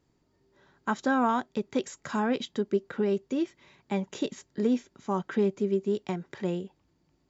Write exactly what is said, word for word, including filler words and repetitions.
After all, it takes courage to be creative, and kids live for creativity and play.